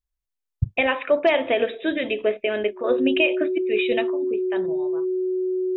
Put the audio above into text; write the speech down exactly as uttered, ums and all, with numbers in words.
E la scoperta e lo studio di queste onde cosmiche costituisce una conquista nuova.